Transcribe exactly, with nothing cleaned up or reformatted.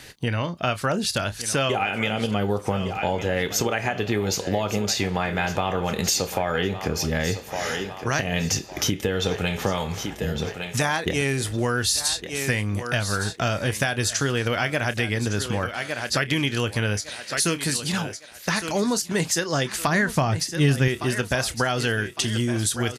you know, uh, for other stuff. You know? So yeah, I mean, I'm in my work one all day. So what I had to do was log into my Mad Botter one in Safari, because yay, right, and keep theirs open in Chrome. Keep theirs open. That yeah. is worst that thing is worst ever. Uh, if that is truly the way, I gotta dig into this more. So I do need to look into this. So because you know that almost makes it like Firefox is the is the best browser to use with